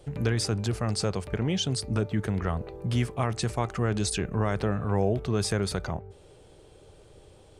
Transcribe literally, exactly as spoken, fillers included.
There is a different set of permissions that you can grant. Give Artifact Registry writer role to the service account.